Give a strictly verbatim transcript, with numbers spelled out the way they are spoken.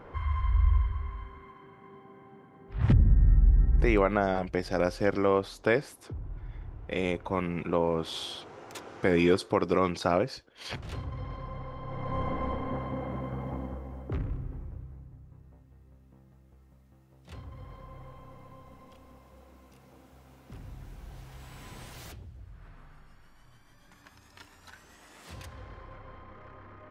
Te iban a empezar a hacer los test eh, con los pedidos por dron, ¿sabes?